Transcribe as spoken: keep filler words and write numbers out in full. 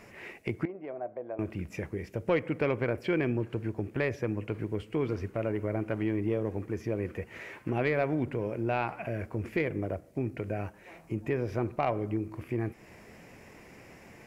E quindi è una bella notizia questa. Poi tutta l'operazione è molto più complessa, è molto più costosa, si parla di quaranta milioni di euro complessivamente, ma aver avuto la eh, conferma appunto da Intesa San Paolo di un finanziamento